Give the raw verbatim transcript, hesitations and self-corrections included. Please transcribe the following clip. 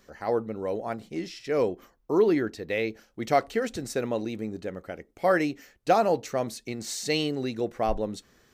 for Howard Monroe on his show earlier today. We talked Kyrsten Sinema leaving the Democratic Party, Donald Trump's insane legal problems,